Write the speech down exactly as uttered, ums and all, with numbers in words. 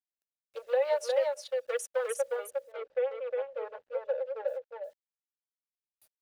Employers should responsible for training and